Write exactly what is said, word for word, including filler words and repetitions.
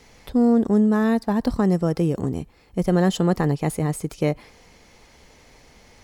تون اون مرد و حتی خانواده اونه. احتمالاً شما تنها کسی هستید که